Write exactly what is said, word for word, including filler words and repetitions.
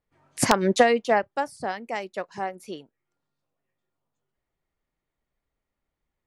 沉醉著不想繼續向前